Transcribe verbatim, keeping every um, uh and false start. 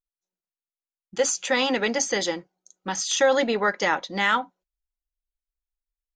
This train of indecision must surely be worked out, now?